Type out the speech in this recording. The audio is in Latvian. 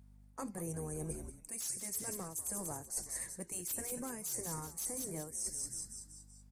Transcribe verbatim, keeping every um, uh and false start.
Apbrīnojami, tu izskaties normāls cilvēks, bet īstenībā esi nāves eņģelis.